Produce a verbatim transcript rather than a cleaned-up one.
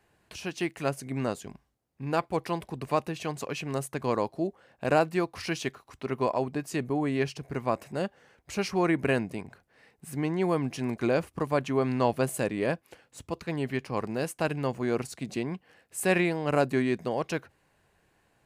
trzeciej klasy gimnazjum. Na początku dwa tysiące osiemnastego roku Radio Krzysiek, którego audycje były jeszcze prywatne, przeszło rebranding. Zmieniłem dżingle, wprowadziłem nowe serie, spotkanie wieczorne, Stary Nowojorski Dzień, serię Radio Jednooczek,